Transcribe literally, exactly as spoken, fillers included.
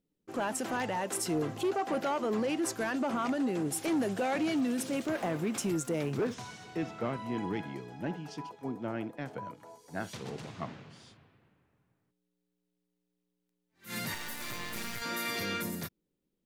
Classified ads too. Keep up with all the latest Grand Bahama news in the Guardian newspaper every Tuesday. This is Guardian Radio, ninety-six point nine F M, Nassau, Bahamas.